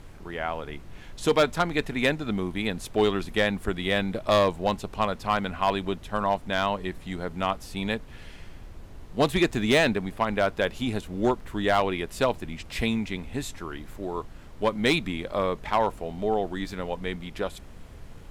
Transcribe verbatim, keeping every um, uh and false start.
reality. So by the time we get to the end of the movie, and spoilers again for the end of Once Upon a Time in Hollywood, turn off now if you have not seen it. Once we get to the end and we find out that he has warped reality itself, that he's changing history for what may be a powerful moral reason and what may be just